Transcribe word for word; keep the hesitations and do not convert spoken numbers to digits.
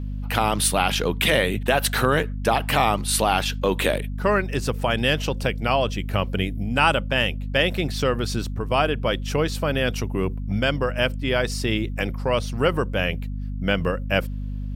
com slash okay. That's current.com slash okay. Current is a financial technology company, not a bank. Banking services provided by Choice Financial Group, member F D I C, and Cross River Bank, member F D I C.